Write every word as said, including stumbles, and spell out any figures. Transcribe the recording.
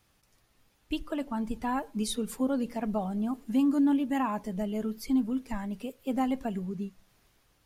Piccole quantità di solfuro di carbonio vengono liberate dalle eruzioni vulcaniche e dalle paludi.